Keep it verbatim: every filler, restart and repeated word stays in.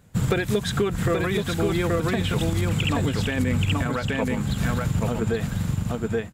But it looks good for but a reasonable yield, for a reasonable yield, notwithstanding, notwithstanding our rat problem, our rat problem over there, over there.